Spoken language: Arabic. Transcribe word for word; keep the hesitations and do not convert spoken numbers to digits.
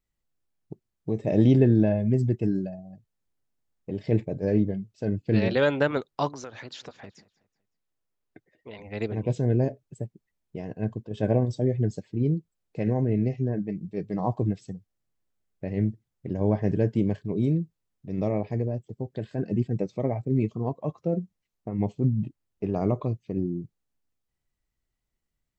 وتقليل ال- نسبة ال- الخلفة تقريبا بسبب الفيلم ده. غالبا ده من اقذر الحاجات اللي شفتها في حياتي، يعني غالبا أنا يعني. قسما بالله سف... يعني أنا كنت شغال أنا وأصحابي وإحنا مسافرين كنوع من إن إحنا بن... ب- بنعاقب نفسنا، فاهم؟ اللي هو إحنا دلوقتي مخنوقين، بندور على حاجة بقى تفك الخنقة دي، فأنت تتفرج على فيلم يخنقك أكتر. فالمفروض العلاقة في ال...